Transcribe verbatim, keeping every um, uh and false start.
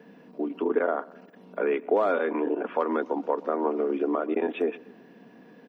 cultura adecuada en la forma de comportarnos los villamarienses